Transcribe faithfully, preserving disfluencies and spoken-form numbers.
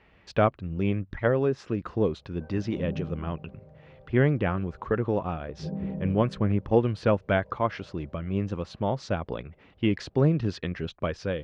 stopped and leaned perilously close to the dizzy edge of the mountain, peering down with critical eyes, and once when he pulled himself back cautiously by means of a small sapling, he explained his interest by saying,